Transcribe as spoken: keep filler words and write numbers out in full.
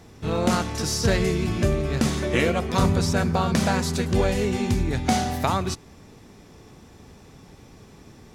A lot to say in a pompous and bombastic way. Found a